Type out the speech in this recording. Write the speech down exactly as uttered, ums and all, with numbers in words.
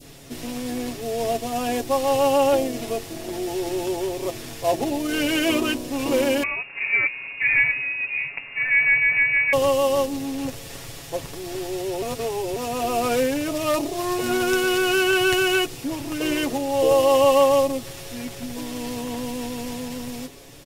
Was I find but sure of where it lay on a good rich reward secure.